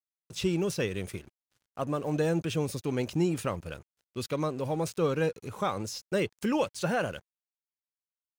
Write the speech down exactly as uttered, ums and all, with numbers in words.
Pacino säger i en film. Att man, om det är en person som står med en kniv framför den, då, ska man, då har man större chans. Nej, förlåt, så här är det.